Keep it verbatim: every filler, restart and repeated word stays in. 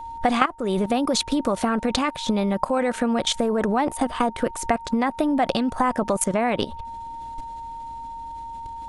But happily the vanquished people found protection in a quarter from which they would once have had to expect nothing but implacable severity.